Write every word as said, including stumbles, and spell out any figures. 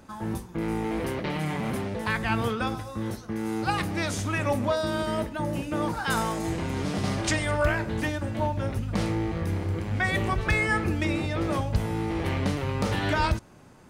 I got a love like this little world don't know how. Till you're wrapped in a woman made for me and me alone. God